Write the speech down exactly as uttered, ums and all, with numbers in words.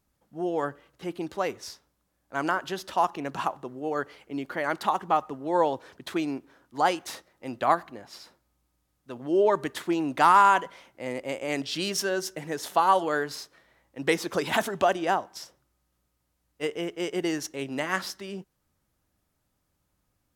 war taking place. And I'm not just talking about the war in Ukraine. I'm talking about the war between light and darkness. The war between God and, and Jesus and his followers and basically everybody else. It, it, it is a nasty